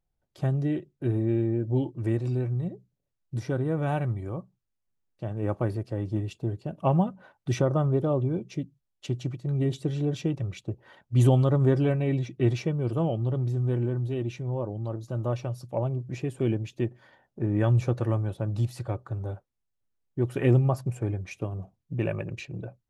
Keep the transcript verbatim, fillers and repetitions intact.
Kendi e, bu verilerini dışarıya vermiyor. Yani yapay zekayı geliştirirken ama dışarıdan veri alıyor. Ç- ChatGPT'nin geliştiricileri şey demişti. Biz onların verilerine eriş- erişemiyoruz ama onların bizim verilerimize erişimi var. Onlar bizden daha şanslı falan gibi bir şey söylemişti. E, yanlış hatırlamıyorsam DeepSeek hakkında. Yoksa Elon Musk mı söylemişti onu? Bilemedim şimdi.